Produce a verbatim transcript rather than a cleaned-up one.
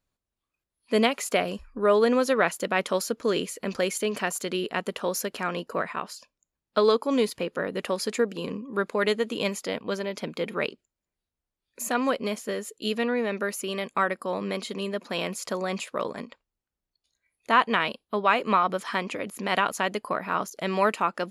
The next day, Rowland was arrested by Tulsa police and placed in custody at the Tulsa County Courthouse. A local newspaper, the Tulsa Tribune, reported that the incident was an attempted rape. Some witnesses even remember seeing an article mentioning the plans to lynch Rowland. That night, a white mob of hundreds met outside the courthouse and more talk of